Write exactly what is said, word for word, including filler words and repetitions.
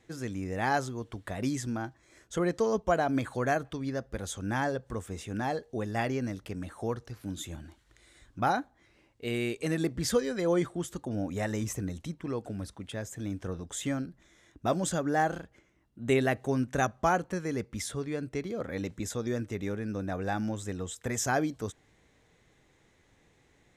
de liderazgo, tu carisma, sobre todo para mejorar tu vida personal, profesional o el área en el que mejor te funcione. ¿Va? Eh, en el episodio de hoy, justo como ya leíste en el título, como escuchaste en la introducción, vamos a hablar de la contraparte del episodio anterior, el episodio anterior en donde hablamos de los tres hábitos